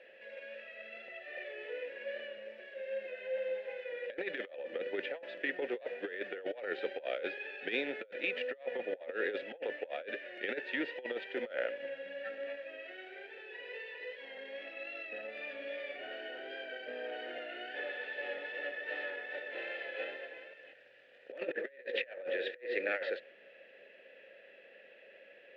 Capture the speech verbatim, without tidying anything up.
Any development which helps people to upgrade their water supplies means that each drop of water is multiplied in its usefulness to man. One of the greatest challenges facing our society